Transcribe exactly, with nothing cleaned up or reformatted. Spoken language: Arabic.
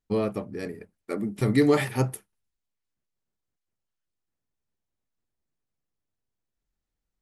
هو طب يعني، طب طب جيم واحد حتى.